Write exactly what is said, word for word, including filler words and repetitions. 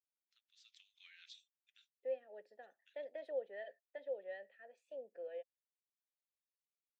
不是中国人。对呀，我知道，但是但是我觉得，但是我觉得他的性格